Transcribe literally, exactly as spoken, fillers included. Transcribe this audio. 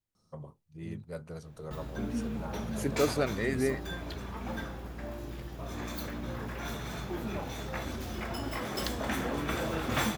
طبعا دي بجد لازم تجربها، بس بس انت اصلا ايه رخيصة. ده؟